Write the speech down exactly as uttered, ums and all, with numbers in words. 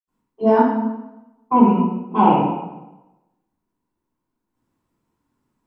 Ja. Oh. Oh.